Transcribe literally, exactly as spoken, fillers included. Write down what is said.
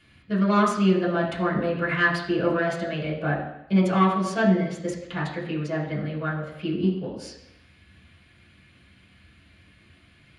The velocity of the mud torrent may perhaps be overestimated, but in its awful suddenness, this catastrophe was evidently one with few equals.